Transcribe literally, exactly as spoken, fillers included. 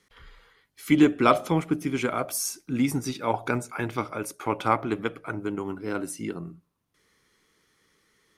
Viele plattformspezifische Apps ließen sich auch ganz einfach als portable Web-Anwendungen realisieren.